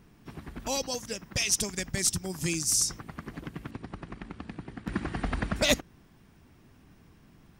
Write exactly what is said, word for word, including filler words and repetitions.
Home of the best of the best movies.